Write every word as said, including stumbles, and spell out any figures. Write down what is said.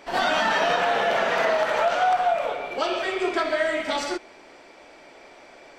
One thing to compare in custom